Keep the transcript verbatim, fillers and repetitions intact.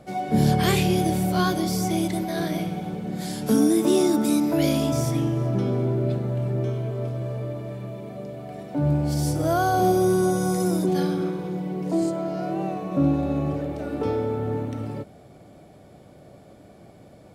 I hear the Father say tonight, who have you been raising? Slow down, slow down.